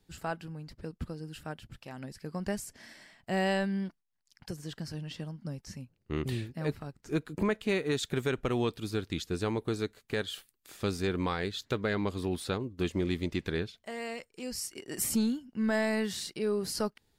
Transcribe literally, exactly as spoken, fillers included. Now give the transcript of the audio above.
dos fados, muito por, por causa dos fados, porque é à noite que acontece. Um, todas as canções nasceram de noite, sim. Hum. É um é, facto. Como é que é escrever para outros artistas? É uma coisa que queres fazer mais? Também é uma resolução de dois mil e vinte e três? Uh, eu, sim, mas eu só